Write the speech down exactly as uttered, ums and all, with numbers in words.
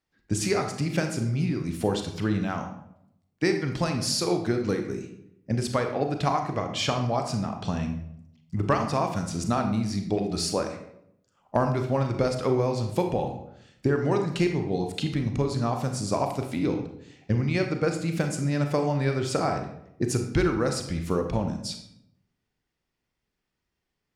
The Seahawks defense immediately forced a three and out. They've been playing so good lately, and despite all the talk about Deshaun Watson not playing, the Browns' offense is not an easy bull to slay. Armed with one of the best O Ls in football, they are more than capable of keeping opposing offenses off the field, and when you have the best defense in the N F L on the other side, it's a bitter recipe for opponents.